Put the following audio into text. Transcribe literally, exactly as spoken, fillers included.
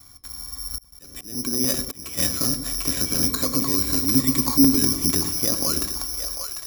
Der Pellendreher ist ein Käfer, der für seine Körpergröße riesige Kugeln hinter sich herrollt.